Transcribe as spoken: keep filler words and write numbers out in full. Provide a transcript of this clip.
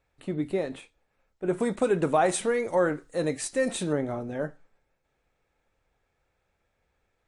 cubic inch. But if we put a device ring or an extension ring on there,